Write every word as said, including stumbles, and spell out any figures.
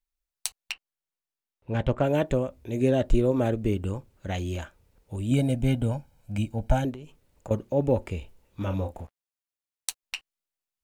Ng'ato ka ng'ato nigi ratiro mar bedo raia. Oyiene bedo gi opande kod oboke mamoko.